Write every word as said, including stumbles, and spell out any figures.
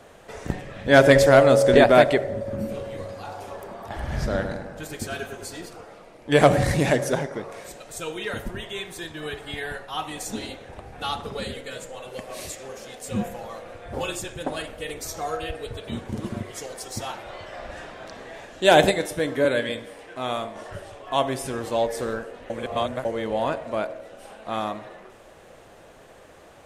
Yeah, thanks for having us. Good yeah, to be back. Thank you. Sorry. Just excited for the season. Yeah, yeah, exactly. So, so we are three games into it here. Obviously, not the way you guys want to look on the score sheet so far. What has it been like getting started with the new group, results aside? Yeah, I think it's been good. I mean, um, obviously the results are what we want, but um,